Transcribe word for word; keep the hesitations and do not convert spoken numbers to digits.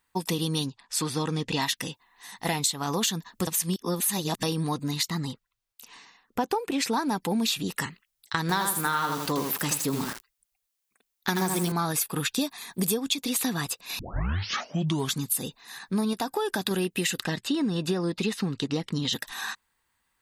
желтый ремень с узорной пряжкой. Раньше Волошин подсмеивался я и модные штаны. Потом пришла на помощь Вика. Она знала толк в костюмах. Она занималась в кружке, где учат рисовать, художницей, но не такой, которые пишут картины и делают рисунки для книжек,